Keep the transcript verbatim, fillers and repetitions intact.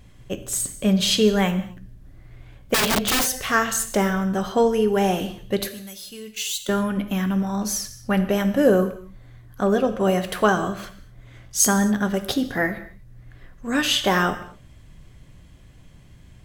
It's in Shileng. They had just passed down the holy way between the huge stone animals when Bamboo, a little boy of twelve, son of a keeper, rushed out